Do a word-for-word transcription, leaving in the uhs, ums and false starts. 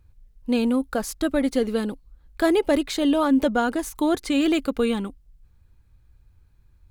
నేను కష్టపడి చదివాను, కానీ పరీక్షల్లో అంత బాగా స్కోర్ చేయలేకపోయాను.